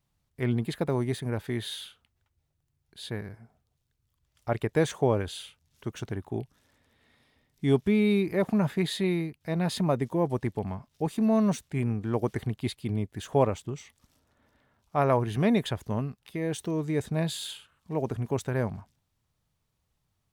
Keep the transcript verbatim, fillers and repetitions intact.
ελληνικής καταγωγής συγγραφείς σε αρκετές χώρες του εξωτερικού, οι οποίοι έχουν αφήσει ένα σημαντικό αποτύπωμα, όχι μόνο στην λογοτεχνική σκηνή της χώρας τους, αλλά ορισμένοι εξ αυτών και στο διεθνές λογοτεχνικό στερέωμα.